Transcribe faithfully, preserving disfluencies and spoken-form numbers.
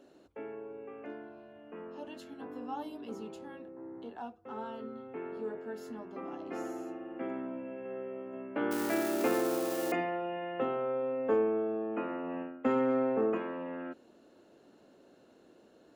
How to turn up the volume is you turn it up on your personal device.